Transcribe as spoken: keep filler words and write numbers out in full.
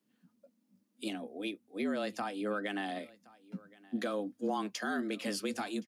you know, we, we really thought you were going to go long term because we thought you